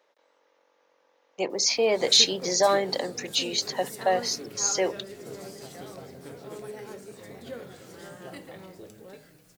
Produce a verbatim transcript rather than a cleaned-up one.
It was here that she designed and produced her first silk.